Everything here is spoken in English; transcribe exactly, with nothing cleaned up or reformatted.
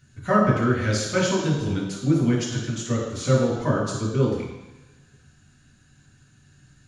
The carpenter has special implements with which to construct the several parts of a building.